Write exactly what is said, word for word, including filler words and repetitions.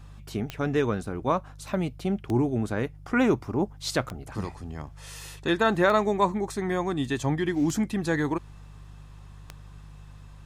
팀 현대건설과 삼 위 팀 도로공사의 플레이오프로 시작합니다. 그렇군요. 자, 일단 대한항공과 흥국생명은 이제 정규리그 우승팀 자격으로